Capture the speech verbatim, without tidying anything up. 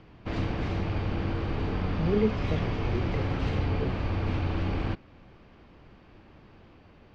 Вулиця Розбитих.